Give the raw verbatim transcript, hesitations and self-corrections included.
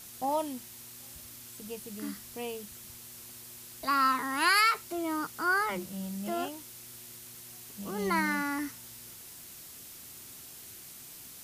On. Sige, sige. Pray. Lahat noon. Ining. Una.